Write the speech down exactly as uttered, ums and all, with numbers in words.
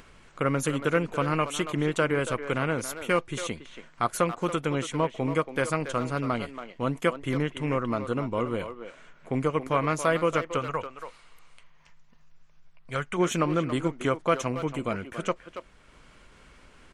그러면서 이들은 권한 없이 기밀 자료에 접근하는 스피어 피싱, 악성 코드 등을 심어 공격 대상 전산망에 원격 비밀 통로를 만드는 멀웨어, 공격을 포함한 사이버 작전으로 열두 곳이 넘는 미국 기업과 정부기관을 표적